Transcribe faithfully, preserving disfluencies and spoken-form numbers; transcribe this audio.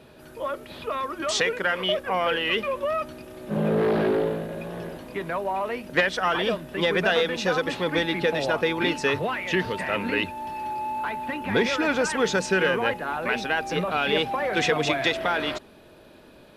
Przykro mi, Oli. Wiesz, Oli, nie wydaje mi się, żebyśmy byli kiedyś na tej ulicy. Cicho, Stanley. Myślę, że słyszę syrenę. Masz rację, Oli. Tu się musi gdzieś palić.